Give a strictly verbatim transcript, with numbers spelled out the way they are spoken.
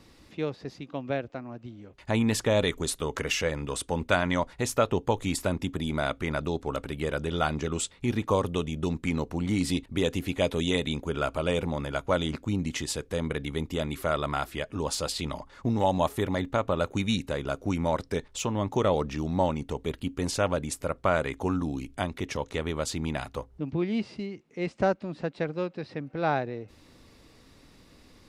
se si convertano a Dio. A innescare questo crescendo spontaneo è stato pochi istanti prima, appena dopo la preghiera dell'Angelus, il ricordo di Don Pino Puglisi, beatificato ieri in quella Palermo nella quale il quindici settembre di venti anni fa la mafia lo assassinò. Un uomo, afferma il Papa, la cui vita e la cui morte sono ancora oggi un monito per chi pensava di strappare con lui anche ciò che aveva seminato. Don Puglisi è stato un sacerdote esemplare.